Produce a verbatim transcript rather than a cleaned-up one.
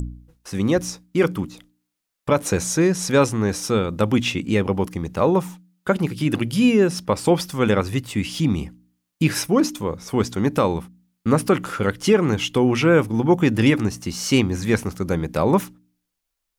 свинец и ртуть. Процессы, связанные с добычей и обработкой металлов, как никакие другие, способствовали развитию химии. Их свойства, свойства металлов, настолько характерны, что уже в глубокой древности семь известных тогда металлов